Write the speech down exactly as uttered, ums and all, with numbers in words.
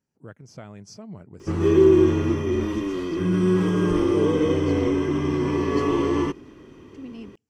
reconciling somewhat with do we need